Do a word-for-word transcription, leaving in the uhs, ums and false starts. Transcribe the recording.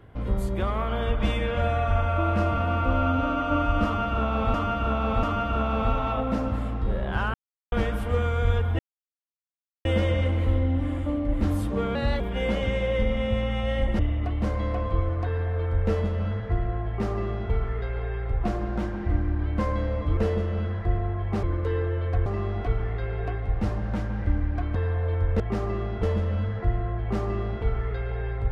It's gonna be love. I know it's worth it. It's worth it.